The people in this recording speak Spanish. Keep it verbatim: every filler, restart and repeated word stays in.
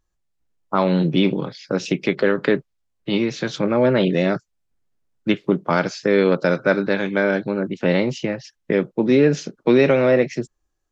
aún vivos. Así que creo que sí, eso es una buena idea, disculparse o tratar de arreglar algunas diferencias que pudies- pudieron haber existido.